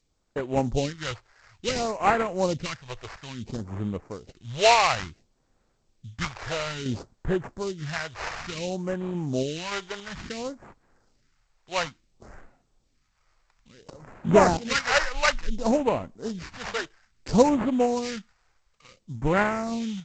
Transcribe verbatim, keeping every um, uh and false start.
at one point goes, well, I don't want to talk about the scoring chances in the first. Why? Because Pittsburgh had so many more than the Sharks? Like, yeah. Like, like, I, like hold on. It's just like Kozimor, Brown,